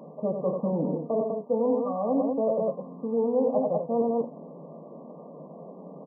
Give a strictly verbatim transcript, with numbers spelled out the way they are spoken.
cancer community, but at the same time, they're extremely efficient